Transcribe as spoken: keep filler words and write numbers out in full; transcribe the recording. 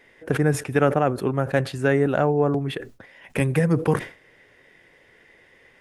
انت في ناس كتيرة طالعة بتقول ما كانش زي الأول ومش كان جامد برضه.